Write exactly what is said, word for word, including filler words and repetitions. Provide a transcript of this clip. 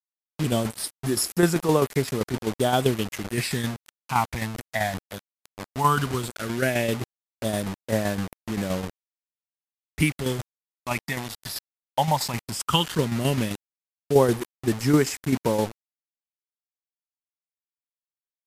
you know, this physical location where people gathered and tradition happened, and, and the word was read, and and you know, people, like there was this, almost like this cultural moment for the, the Jewish people